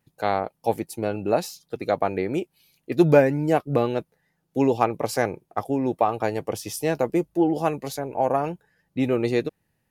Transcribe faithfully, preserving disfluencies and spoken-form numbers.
covid sembilan belas, ketika pandemi, itu banyak banget, puluhan persen. Aku lupa angkanya persisnya, tapi puluhan persen orang di Indonesia itu